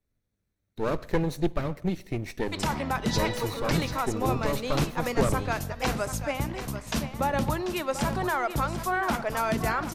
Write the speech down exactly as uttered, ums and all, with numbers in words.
Dort können Sie die Bank nicht hinstellen. Wenn Sie sonst den Notausgang verformen.